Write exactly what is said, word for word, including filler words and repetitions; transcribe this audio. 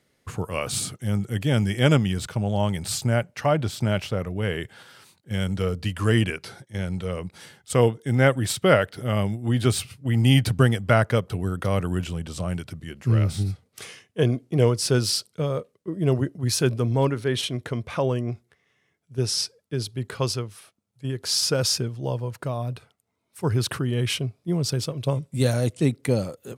for us. And again, the enemy has come along and snatch, tried to snatch that away and uh, degrade it. And um, so in that respect, um, we just, we need to bring it back up to where God originally designed it to be addressed. Mm-hmm. And, you know, it says, uh, you know, we, we said the motivation compelling this is because of the excessive love of God for his creation. You want to say something, Tom? Yeah, I think uh,